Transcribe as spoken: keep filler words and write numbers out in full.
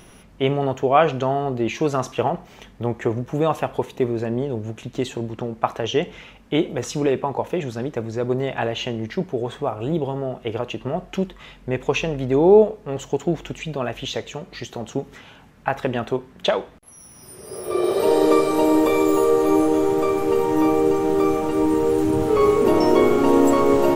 et mon entourage dans des choses inspirantes. Donc vous pouvez en faire profiter vos amis, donc vous cliquez sur le bouton partager et bah, si vous ne l'avez pas encore fait, je vous invite à vous abonner à la chaîne YouTube pour recevoir librement et gratuitement toutes mes prochaines vidéos. On se retrouve tout de suite dans la fiche d'action juste en dessous. À très bientôt, ciao!